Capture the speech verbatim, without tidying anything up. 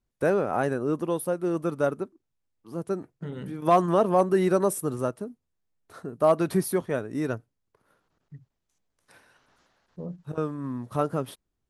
Değil mi? Aynen. Iğdır olsaydı Iğdır derdim. Zaten bir Hmm. Van var. Van da İran'a sınır zaten. Daha da ötesi yok yani. İran. Hmm, kankam